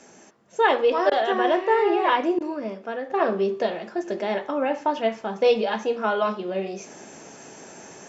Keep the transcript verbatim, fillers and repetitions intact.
So I waited right by the time ya I didn't know eh by the time I waited right cause the guy like oh very fast very fast then if you ask him how long he won't really